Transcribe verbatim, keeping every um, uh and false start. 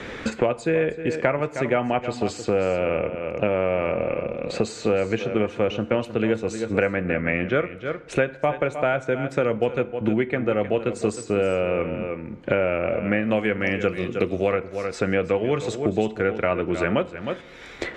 ситуация. Изкарват сега мача с, а, а, с висшата в Шампионската лига с временния менеджер. След това през тази седмица работят, до уикенда работят с а, а, новия менеджер да, да говорят самия договор с клуба, откъде трябва да го вземат.